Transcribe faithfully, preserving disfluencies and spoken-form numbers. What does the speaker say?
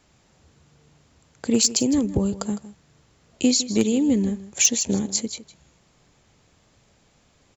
кристина бойко из беременна в шестнадцать